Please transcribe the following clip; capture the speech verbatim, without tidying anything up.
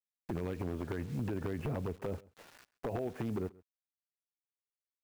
you know, Lincoln was a great, did a great job with the, the whole team, but